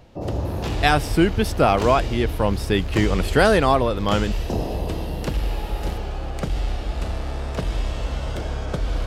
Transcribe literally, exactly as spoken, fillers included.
Our superstar right here from C Q on Australian Idol at the moment.